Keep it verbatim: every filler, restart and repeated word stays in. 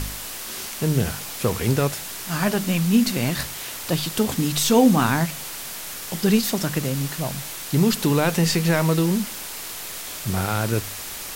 En uh, zo ging dat. Maar dat neemt niet weg dat je toch niet zomaar op de Rietveld Academie kwam. Je moest toelatingsexamen doen. Maar dat